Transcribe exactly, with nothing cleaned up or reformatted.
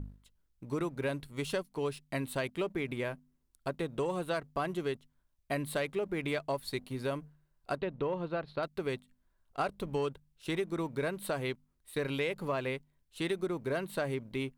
Guru Granth ਵਿਸ਼ਵਕੋਸ਼ encyclopedia ਅਤੇ ਦੋ ਹਜ਼ਾਰ ਪੰਜ ਵਿੱਚ ਐਨਸਾਈਕਲੋਪੀਡੀਆ ਆਫ ਸਿੱਖਇਜ਼ਮ ਅਤੇ ਦੋ ਹਜ਼ਾਰ ਸੱਤ ਵਿੱਚ ਅਰਥਬੋਧ ਸ੍ਰੀ ਗੁਰੂ ਗ੍ਰੰਥ ਸਾਹਿਬ ਸਿਰਲੇਖ ਵਾਲੇ ਸ੍ਰੀ ਗੁਰੂ ਗ੍ਰੰਥ ਸਾਹਿਬ ਦੀ